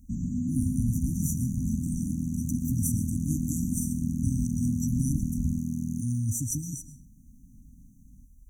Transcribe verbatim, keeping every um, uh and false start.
situation.